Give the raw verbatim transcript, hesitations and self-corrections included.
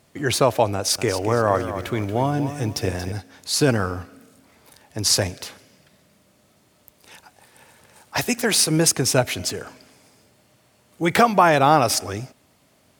Put yourself on that scale. Where are you? Between one and ten, sinner and saint. I think there's some misconceptions here. We come by it honestly.